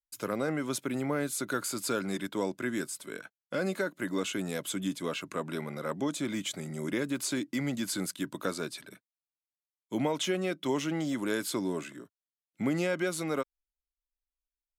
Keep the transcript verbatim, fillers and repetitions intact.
сторонами воспринимается как социальный ритуал приветствия, а не как приглашение обсудить ваши проблемы на работе, личные неурядицы и медицинские показатели. Умолчание тоже не является ложью. Мы не обязаны